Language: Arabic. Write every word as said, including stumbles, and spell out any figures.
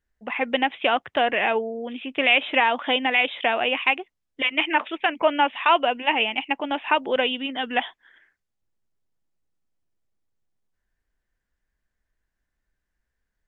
وبحب نفسي اكتر، او نسيت العشرة او خاينة العشرة او اي حاجة. لان احنا خصوصا كنا اصحاب قبلها، يعني احنا كنا اصحاب قريبين قبلها.